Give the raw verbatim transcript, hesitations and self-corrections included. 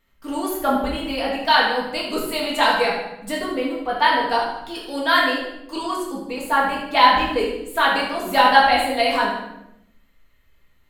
Cruise company ਦੇ ਅਧਿਕਾਰੀਆਂ ਉੱਤੇ ਗੁੱਸੇ ਵਿੱਚ ਆ ਗਿਆ ਜਦੋਂ ਮੈਨੂੰ ਪਤਾ ਲੱਗਾ ਕੀ ਉਨ੍ਹਾਂ ਨੇ ਕਰੂਜ਼ ਉੱਤੇ ਸਾਡੇ ਕੈਬਿਨ ਲਈ ਸਾਡੇ ਤੋਂ ਜ਼ਿਆਦਾ ਪੈਸੇ ਲਏ ਹਨ।